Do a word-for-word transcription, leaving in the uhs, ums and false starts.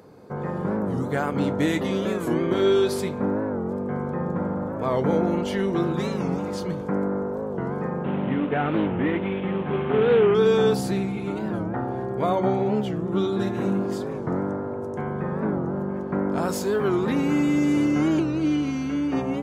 You got me begging you for mercy. Why won't you release me? You got me begging you for mercy. Why won't you release me? I said release.